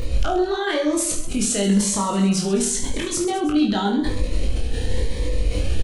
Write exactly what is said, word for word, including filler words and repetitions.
"Oh, Miles," he said with sob in his voice, "it was nobly done."